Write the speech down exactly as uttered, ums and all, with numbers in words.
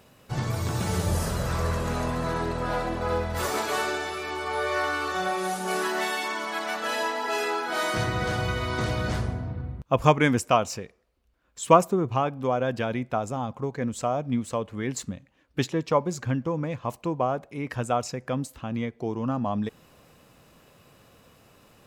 अब खबरें विस्तार से। स्वास्थ्य विभाग द्वारा जारी ताज़ा आंकड़ों के अनुसार न्यू साउथ वेल्स में पिछले चौबीस घंटों में हफ्तों बाद एक हज़ार से कम स्थानीय कोरोना मामले